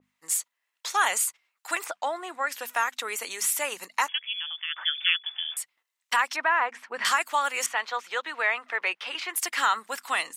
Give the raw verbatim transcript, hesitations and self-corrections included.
Plus, Quince only works with factories that use safe and ethical. Pack your bags with high-quality essentials you'll be wearing for vacations to come with Quince.